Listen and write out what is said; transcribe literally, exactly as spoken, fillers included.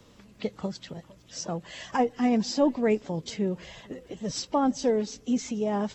get close to it. So I, I am so grateful to the sponsors, E C F,